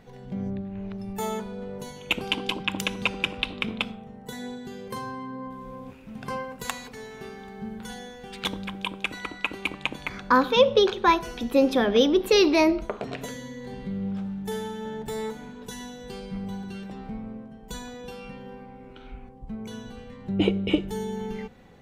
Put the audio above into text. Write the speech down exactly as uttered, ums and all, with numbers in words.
Aferin Pinkie Pie, bütün çorbayı bitirdin.